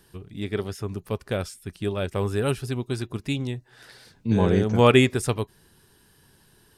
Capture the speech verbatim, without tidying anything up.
e a gravação do podcast aqui live. Estavam a dizer, vamos fazer uma coisa curtinha, uma horita, uma horita só para